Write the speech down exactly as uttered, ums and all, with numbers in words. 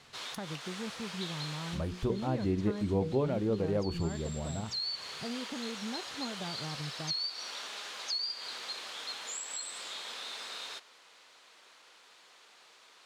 Maitũ anjĩrire igongona rĩothe rĩa gũcũria mwana.